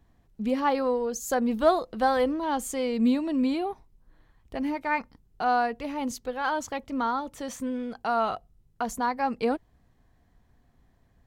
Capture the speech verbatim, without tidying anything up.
Vi har jo, som I ved, været inde og se Mew min Mew den her gang, og det har inspireret os rigtig meget til sådan at, at snakke om evner.